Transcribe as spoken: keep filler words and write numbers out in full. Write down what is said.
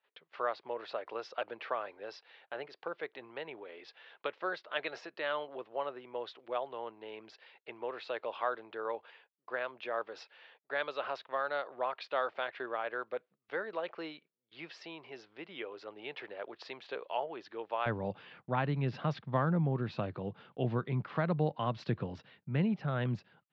for us motorcyclists. I've been trying this. I think it's perfect in many ways. But first, I'm going to sit down with one of the most well-known names in motorcycle hard enduro, Graham Jarvis. Graham is a Husqvarna rock star factory rider, but very likely you've seen his videos on the internet, which seems to always go viral, riding his Husqvarna motorcycle over incredible obstacles, many times